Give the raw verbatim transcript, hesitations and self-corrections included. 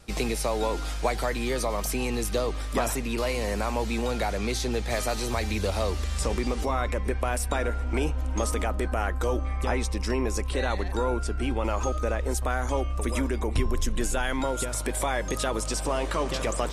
You think it's so woke. White Cartiers, all I'm seeing is dope. My yeah. city laying, and I'm Obi-Wan, got a mission to pass. I just might be the hope. Tobey Maguire got bit by a spider. Me, must have got bit by a goat. Yeah. I used to dream as a kid I would grow to be one. I hope that I inspire hope for, for you to go get what you desire most. Yeah. Spit fire, bitch, I was just flying coach. Yeah. Y'all thought